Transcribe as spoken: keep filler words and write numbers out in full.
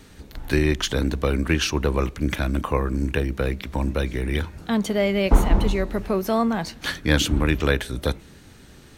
They extend the boundaries so developing can occur in Derrybeg, Bunbeg area. And today they accepted your proposal on that? Yes, I'm very delighted that